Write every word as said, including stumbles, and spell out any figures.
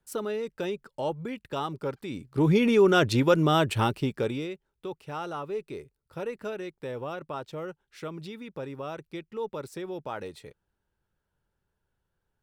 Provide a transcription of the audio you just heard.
સમયે કંઈક ઓફબીટ કામ કરતી, ગૃહિણીઓના જીવનમાં ઝાંખી કરીએ, તો ખ્યાલ આવે કે, ખરેખર એક તહેવાર પાછળ શ્રમજીવી પરિવાર કેટલો પરસેવો પાડે છે.